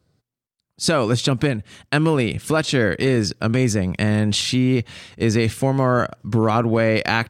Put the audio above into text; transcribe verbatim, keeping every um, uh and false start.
So let's jump in. Emily Fletcher is amazing, and she is a former Broadway actor